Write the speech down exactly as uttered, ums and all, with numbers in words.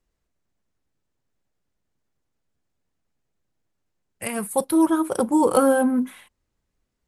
E, fotoğraf bu